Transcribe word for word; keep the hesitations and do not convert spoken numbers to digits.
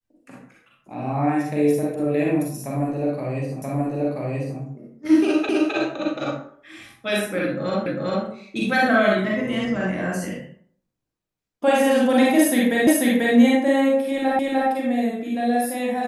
Ah, es que ahí está el problema, usted está mal de la cabeza, está mal de la cabeza. Pues perdón, perdón. Y cuéntame ahorita qué tienes planeado hacer. Pues se supone que estoy, pen- estoy pendiente de que la, que la que me depila las cejas